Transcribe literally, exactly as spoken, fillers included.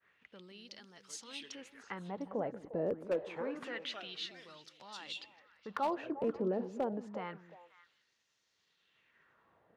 The lead and let scientists and medical experts research the issue worldwide. The goal should be to let us understand